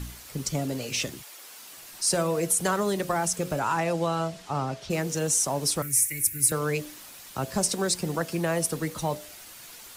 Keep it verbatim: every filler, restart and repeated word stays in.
contamination. So it's not only Nebraska, but Iowa, uh, Kansas, all the surrounding states, Missouri. Uh, customers can recognize the recalled